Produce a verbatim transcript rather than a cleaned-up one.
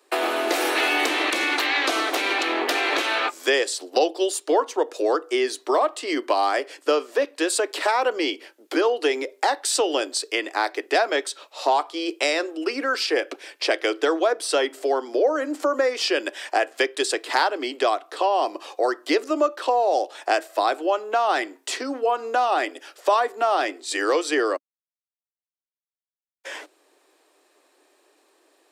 This local sports report is brought to you by the Victus Academy, building excellence in academics, hockey, and leadership. Check out their website for more information at victus academy dot com or give them a call at five one nine, two one nine, five nine zero zero.